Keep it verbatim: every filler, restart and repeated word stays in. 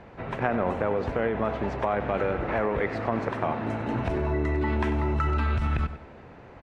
Panel that was very much inspired by the Aero X concept car.